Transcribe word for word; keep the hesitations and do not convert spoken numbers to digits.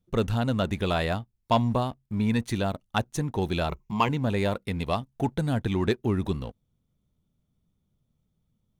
പ്രധാന നദികളായ പമ്പ, മീനച്ചിലാർ, അച്ചൻകോവിലാർ, മണിമലയാർ എന്നിവ കുട്ടനാട്ടിലൂടെ ഒഴുകുന്നു.